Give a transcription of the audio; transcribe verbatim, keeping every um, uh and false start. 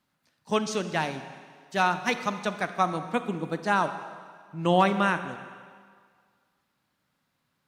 คนส่วนใหญ่จะให้คำจำกัดความของพระคุณของพระเจ้าน้อยมากเลย